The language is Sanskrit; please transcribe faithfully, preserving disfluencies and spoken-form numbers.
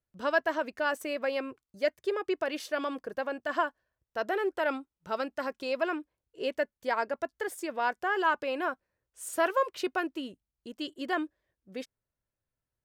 भवतः विकासे वयं यत्किमपि परिश्रमं कृतवन्तः तदनन्तरं भवन्तः केवलं एतत् त्यागपत्रस्य वार्तालापेन सर्वं क्षिपन्ति इति इदं विष